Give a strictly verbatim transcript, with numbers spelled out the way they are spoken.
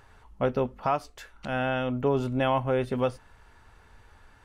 হয়তো first dose নেওয়া হয়েছে বা